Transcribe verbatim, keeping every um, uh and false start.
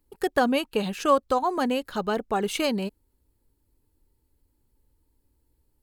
કંઈક તમે કહેશો તો મને ખબર પડશે ને.